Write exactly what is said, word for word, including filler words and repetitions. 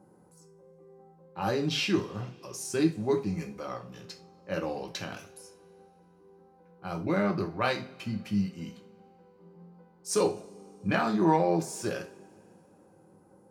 I ensure a safe working environment at all times. I wear the right P P E. So, now you're all set.